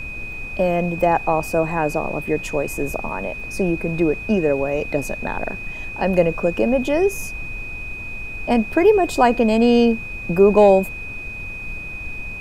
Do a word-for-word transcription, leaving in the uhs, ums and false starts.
and that also has all of your choices on it. So you can do it either way, it doesn't matter. I'm going to click Images, and pretty much like in any Google